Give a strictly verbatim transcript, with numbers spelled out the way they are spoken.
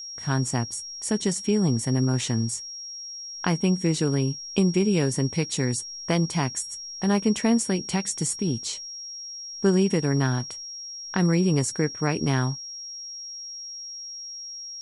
concepts, such as feelings and emotions. I think visually, in videos and pictures, then texts, and I can translate text to speech. Believe it or not, I'm reading a script right now.